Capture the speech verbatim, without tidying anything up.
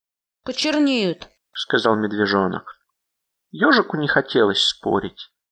«Почернеют», — сказал медвежонок. Ежику не хотелось спорить.